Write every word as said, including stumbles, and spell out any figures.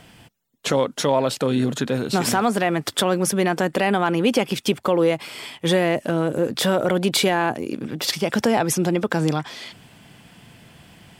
Čo, čo ale stojí určite... No samozrejme, človek musí byť na to aj trénovaný. Viete, aký vtip koluje, že čo rodičia... Čakajte, ako to je, aby som to nepokazila?